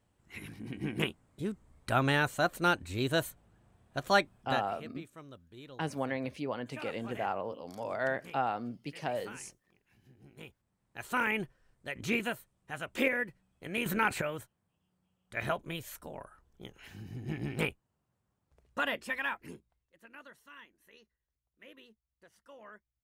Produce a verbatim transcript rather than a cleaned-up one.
You dumbass, that's not Jesus. That's like that um, hippie from the Beatles. I was wondering if you wanted to get into that a little more, um, because... A sign that Jesus has appeared in these nachos to help me score. But it, check it out. It's another sign, see? Maybe to score